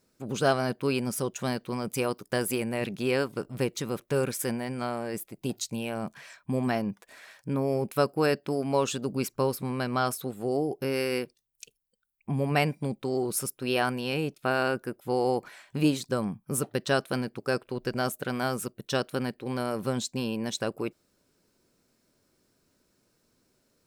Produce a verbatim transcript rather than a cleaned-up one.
побуждаването и насочването на цялата тази енергия вече в търсене на естетичния момент. Но това, което може да го използваме масово, е моментното състояние и това какво виждам. Запечатването, както от една страна, запечатването на външни неща, които